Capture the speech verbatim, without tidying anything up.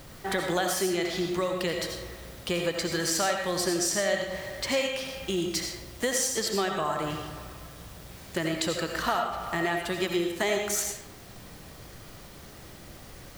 After blessing it, he broke it, gave it to the disciples, and said, "Take, eat, this is my body." Then he took a cup, and after giving thanks,